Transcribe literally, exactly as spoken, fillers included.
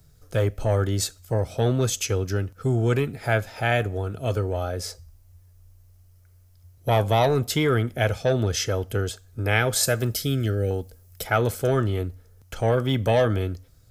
Day parties for homeless children who wouldn't have had one otherwise. While volunteering at homeless shelters, now seventeen-year-old Californian Tarvi Barman